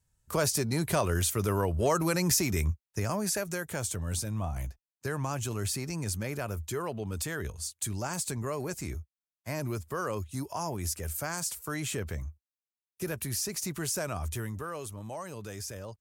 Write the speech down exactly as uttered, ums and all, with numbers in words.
Quest did new colors for their award-winning seating. They always have their customers in mind. Their modular seating is made out of durable materials to last and grow with you. And with Burrow, you always get fast, free shipping. Get up to sixty percent off during Burrow's Memorial Day sale